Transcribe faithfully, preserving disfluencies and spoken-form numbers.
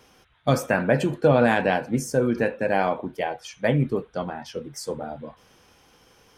Aztán becsukta a ládát, visszaültette rá a kutyát, s benyitott a második szobába.